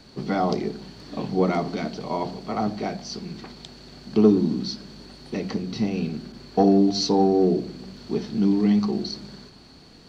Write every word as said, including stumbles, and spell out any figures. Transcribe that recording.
value of what I've got to offer, but I've got some blues that contain old soul with new wrinkles.